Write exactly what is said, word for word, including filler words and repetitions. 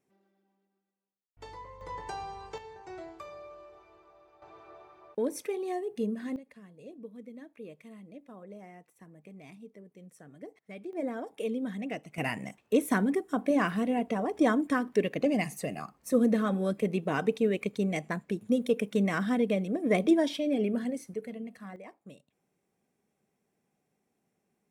ඕස්ට්‍රේලියාවේ ගිම්හාන කාලේ බොහෝ දෙනා ප්‍රිය කරන්නේ පවුලේ අයත් සමග නෑ හිතවතුන් සමග වැඩි වෙලාවක් එළි මහන ගත කරන්න. ඒ සමගම අපේ ආහාර රටාවත් යම් තාක් දුරකට වෙනස් වෙනවා. සුහද හමුවකදී බාබිකියු එකකින් නැත්නම් පික්නික් එකකින් ආහාර ගැනීම වැඩි වශයෙන් එළි මහන සිදු කරන කාලයක් මේ.